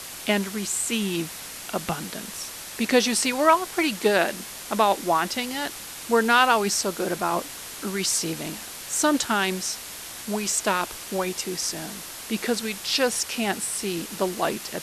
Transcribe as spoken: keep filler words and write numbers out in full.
and receive abundance. Because you see, we're all pretty good about wanting it. We're not always so good about receiving it. Sometimes we stop way too soon because we just can't see the light at